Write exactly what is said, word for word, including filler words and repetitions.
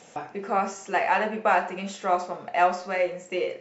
because like other people are taking straws from elsewhere instead